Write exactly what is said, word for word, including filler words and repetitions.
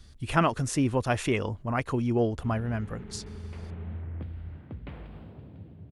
You cannot conceive what I feel when I call you all to my remembrance.